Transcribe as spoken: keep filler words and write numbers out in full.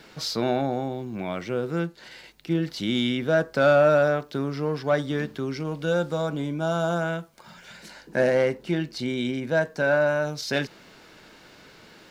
Moi je veux cultivateur, toujours joyeux, toujours de bonne humeur. Et cultivateur, c'est le...